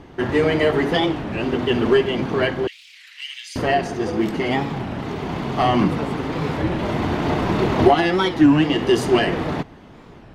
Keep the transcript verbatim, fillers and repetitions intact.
We're doing everything in the, in the rigging correctly as fast as we can. Um, why am I doing it this way?